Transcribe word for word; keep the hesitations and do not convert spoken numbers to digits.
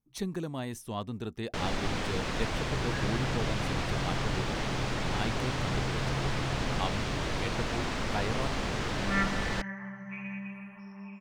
ഉച്ഛൃംഖലമായ സ്വാതന്ത്ര്യത്തെ ആഗ്രഹിച്ച് രക്ഷപ്പെട്ട് ഓടിപ്പോകാൻ ശ്രമിച്ച ആട്ടിൻകൂട്ടം നായ്ക്കൾ കണ്ടുപിടിച്ചു. അവൻ കേട്ടപ്പോൾ കയറാൻ